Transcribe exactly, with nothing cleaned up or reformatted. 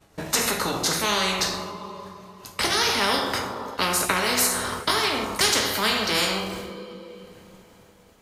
difficult to find. Can I help? Asked Alice. I'm good at finding.